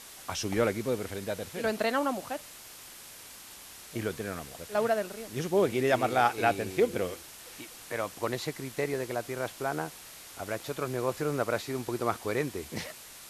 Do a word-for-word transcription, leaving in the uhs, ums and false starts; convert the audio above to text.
Ha subido al equipo de preferente a tercera. Lo entrena una mujer. Y lo entrena una mujer. Laura del Río. Yo supongo que quiere llamar la, la atención, pero... Y, pero con ese criterio de que la Tierra es plana, habrá hecho otros negocios donde habrá sido un poquito más coherente.